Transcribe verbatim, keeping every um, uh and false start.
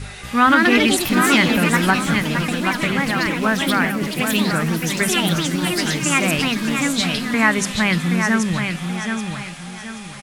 Ronald gave his consent, though reluctantly, but he felt it was right that Kingo, who was risking his life for his sake, carry out his plans in his own way.